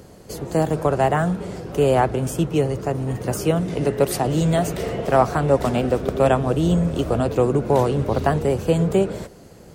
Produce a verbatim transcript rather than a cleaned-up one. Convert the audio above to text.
Ustedes recordarán que a principios de esta administración el doctor Salinas, trabajando con el doctor Amorín y con otro grupo importante de gente,